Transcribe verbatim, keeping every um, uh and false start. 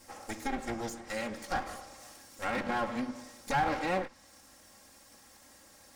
Because if it was handcuffed, right? Now, if you got a hand